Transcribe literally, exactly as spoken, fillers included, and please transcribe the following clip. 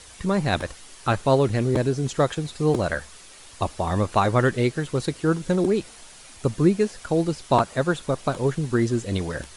To my habit, I followed Henrietta's instructions to the letter. A farm of five hundred acres was secured within a week. The bleakest, coldest spot ever swept by ocean breezes anywhere,